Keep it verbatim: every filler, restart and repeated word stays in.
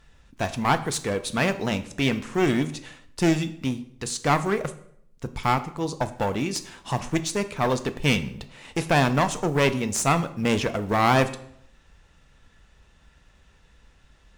that microscopes may at length be improved to the discovery of the particles of bodies on which their colours depend, if they are not already in some measure arrived